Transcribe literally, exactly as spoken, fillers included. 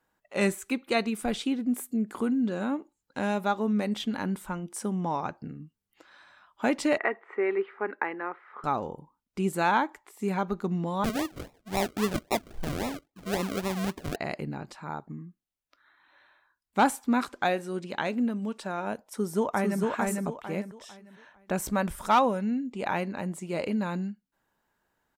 Es gibt ja die verschiedensten Gründe, äh, warum Menschen anfangen zu morden. Heute erzähle ich von einer Frau, die sagt, sie habe gemordet, weil ihre Opfer sie an ihre Mutter erinnert haben. Was macht also die eigene Mutter zu so einem, zu so einem Objekt, einem, dass man Frauen, die einen an sie erinnern,